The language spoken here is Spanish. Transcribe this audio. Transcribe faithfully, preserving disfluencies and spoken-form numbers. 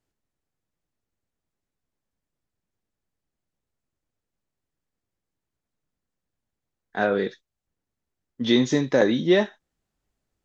A ver, yo en sentadilla